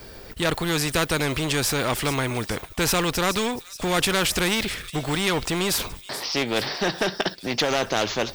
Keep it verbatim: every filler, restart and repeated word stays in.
iar curiozitatea ne împinge să aflăm mai multe. Te salut, Radu, cu aceleași trăiri, bucurie, optimism? Sigur, niciodată altfel.